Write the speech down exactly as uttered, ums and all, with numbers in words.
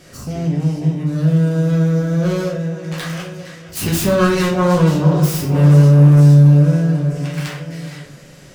خونه چشای ما